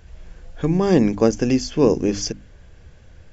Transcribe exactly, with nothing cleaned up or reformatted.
her mind constantly swirled with